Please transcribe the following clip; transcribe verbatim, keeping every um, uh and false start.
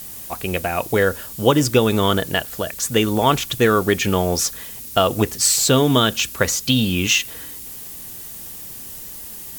talking about, where what is going on at Netflix? They launched their originals uh, with so much prestige.